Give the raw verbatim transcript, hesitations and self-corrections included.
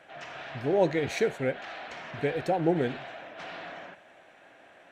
We're all getting shit for it, but at that moment,